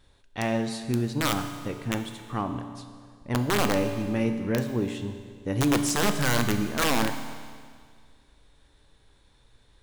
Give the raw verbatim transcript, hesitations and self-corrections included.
as who is not, that comes to prominence. And one day he made the resolution that he would sometime be the owner